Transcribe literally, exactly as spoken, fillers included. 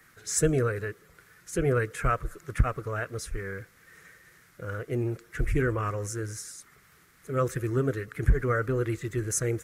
simulate it, simulate tropic, the tropical atmosphere uh, in computer models is relatively limited compared to our ability to do the same